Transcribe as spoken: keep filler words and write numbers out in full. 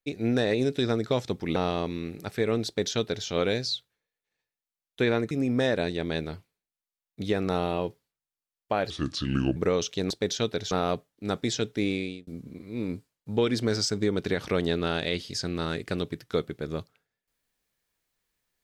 ναι, είναι το ιδανικό αυτό που να αφιερώνεις περισσότερες ώρες. Το ιδανικό είναι η μέρα για μένα. Για να πάρεις έτσι λίγο μπρος και να περισσότερες. Να, να πεις ότι μ, μπορείς μέσα σε δύο με τρία χρόνια να έχεις ένα ικανοποιητικό επίπεδο.